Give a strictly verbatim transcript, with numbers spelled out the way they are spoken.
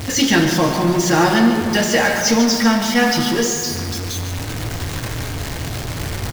Versichern, Frau Kommissarin, dass der Aktionsplan fertig ist?